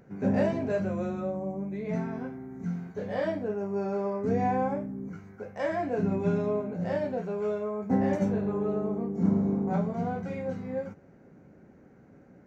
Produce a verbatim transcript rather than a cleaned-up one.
The end of the world, yeah. The end of the world, yeah. The end of the world, the end of the world, the end of the world. I wanna be with you.